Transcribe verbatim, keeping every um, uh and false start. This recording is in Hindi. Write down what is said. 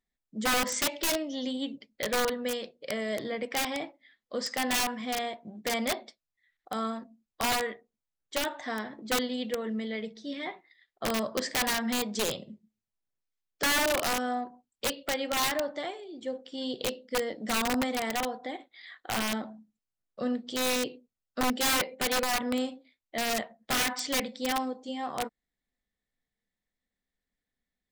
जो सेकंड लीड रोल में लड़का है उसका नाम है बेनेट, और चौथा जो लीड रोल में लड़की है उसका नाम है जेन। तो एक परिवार होता है जो कि एक गांव में रह रहा होता है। उनके उनके परिवार में पांच लड़कियां होती हैं और